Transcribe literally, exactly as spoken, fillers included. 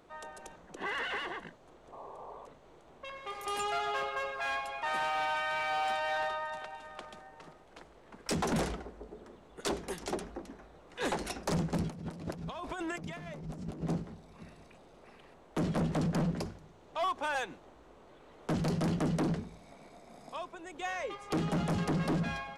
Open the gates! Open! Open the gates!